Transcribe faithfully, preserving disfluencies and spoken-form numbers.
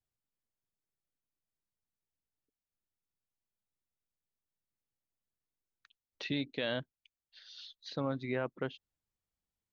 ठीक है, समझ गया प्रश्न।